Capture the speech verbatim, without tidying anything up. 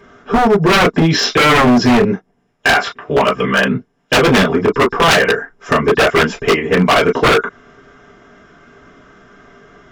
"Who brought these stones in?" asked one of the men, evidently the proprietor, from the deference paid him by the clerk.